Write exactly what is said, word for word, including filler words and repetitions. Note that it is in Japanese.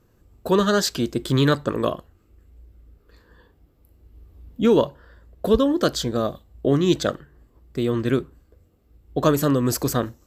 この話聞いて気になったのが、要は子供たちがお兄ちゃんって呼んでるおかみさんの息子さん